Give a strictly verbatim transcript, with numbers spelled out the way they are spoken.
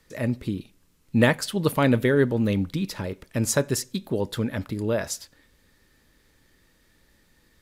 N P. Next, we'll define a variable named dtype and set this equal to an empty list.